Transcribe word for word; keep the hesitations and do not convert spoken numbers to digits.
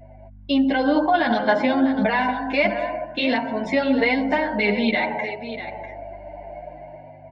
Introdujo la notación bracket y la función delta de Dirac.